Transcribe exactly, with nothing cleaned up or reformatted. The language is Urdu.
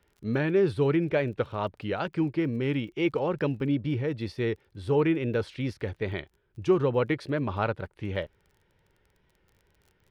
میں نے زورِن کا انتخاب کیا کیونکہ میری ایک اور کمپنی بھی ہے جسے زورِن انڈسٹریز کہتے ہیں جو روبوٹکس میں مہارت رکھتی ہے۔